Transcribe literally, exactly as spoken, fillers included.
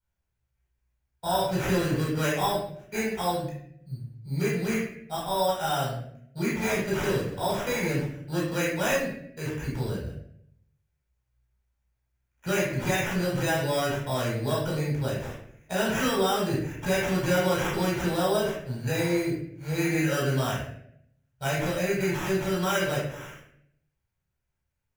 all facilities look great. All in all, we we uh, all uh, we play facilities. All stadiums look great when there's people in them. Great, the Jacksonville Jaguars are a welcoming place. And I'm still allowed the Jacksonville Jaguars scoring to Ellis, they hated other mine. Like, so anything simpler than mine, like,